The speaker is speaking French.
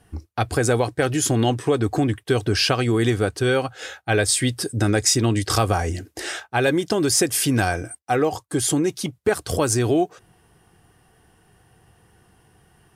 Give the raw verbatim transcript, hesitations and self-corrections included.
après avoir perdu son emploi de conducteur de chariot élévateur à la suite d'un accident du travail. À la mi-temps de cette finale, alors que son équipe perd trois zéro,